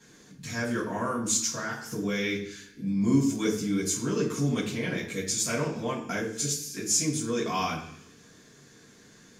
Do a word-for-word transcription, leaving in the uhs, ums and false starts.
have your arms track the way, move with you. It's really cool mechanic. It just, I don't want, I just, it seems really odd.